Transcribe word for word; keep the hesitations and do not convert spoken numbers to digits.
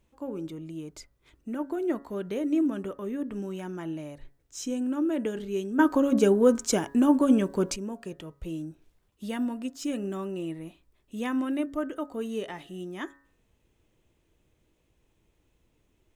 kowinjo liet. Nogonyo kode ni mondo oyud muya maler. Chieng' nomedo rieny ma koro jawuoth cha nogonyo koti moketo piny. Yamo gi chieng' nong'ire. Yamo ne pod ok oyie ahinya.